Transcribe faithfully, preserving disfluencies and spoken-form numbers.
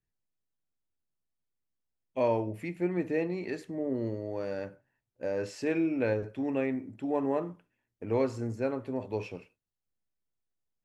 اه، وفي فيلم تاني اسمه آه، آه، سيل اتنين تسعة اتنين واحد واحد، اللي هو الزنزانة مئتين وحداشر.